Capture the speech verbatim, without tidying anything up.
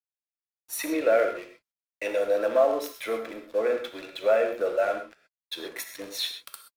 Similarly, an anomalous drop in current will drive the lamp to extinction.